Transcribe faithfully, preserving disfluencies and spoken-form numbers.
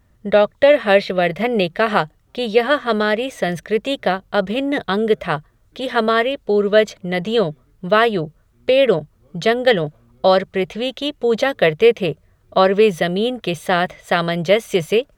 doctor Harshvardhan ने कहा, कि यह हमारी संस्कृति का अभिन्न अंग था, कि हमारे पूर्वज नदियों, वायु, पेड़ों, जंगलों, और पृथ्वी की पूजा करते थे, और वे ज़मीन के साथ सामंजस्य से